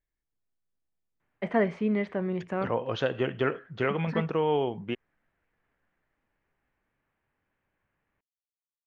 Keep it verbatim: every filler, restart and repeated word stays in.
Esta de Sinners también está. Pero, o sea, yo, yo, yo lo que me encuentro bien